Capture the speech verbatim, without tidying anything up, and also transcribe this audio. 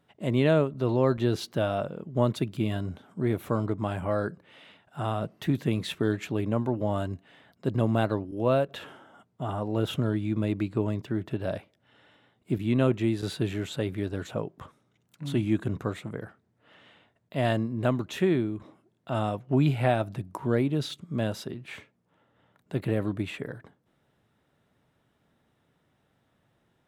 And you know, the Lord just uh, once again reaffirmed in my heart uh, two things spiritually. Number one, that no matter what uh, listener you may be going through today, if you know Jesus is your Savior, there's hope. Mm-hmm. So you can persevere. And number two, uh, we have the greatest message that could ever be shared.